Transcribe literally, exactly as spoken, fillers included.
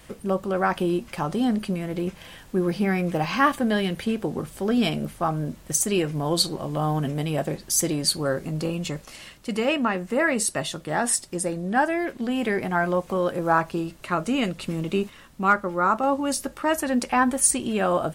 local Iraqi Chaldean community, we were hearing that a half a million people were fleeing from the city of Mosul alone, and many other cities were in danger. Today, my very special guest is another leader in our local Iraqi Chaldean community, Mark Arabo, who is the president and the C E O of